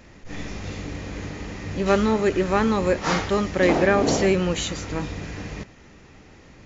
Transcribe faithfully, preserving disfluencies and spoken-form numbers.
ивановы ивановы антон проиграл все имущество